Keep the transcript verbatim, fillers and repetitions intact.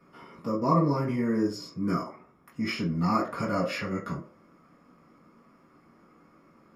The bottom line here is no, you should not cut out sugar completely.